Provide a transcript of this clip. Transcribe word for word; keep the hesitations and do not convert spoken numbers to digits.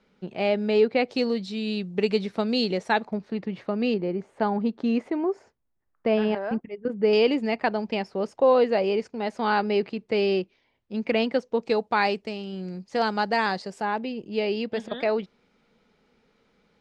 É meio que aquilo de briga de família, sabe? Conflito de família. Eles são riquíssimos, têm as Aham. empresas deles, né? Cada um tem as suas coisas. Aí eles começam a meio que ter encrencas porque o pai tem, sei lá, madrasta, sabe? E aí o pessoal Uhum. quer o